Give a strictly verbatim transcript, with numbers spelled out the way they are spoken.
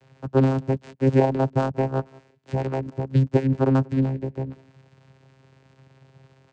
Vyjádra pátého července více informací najdete.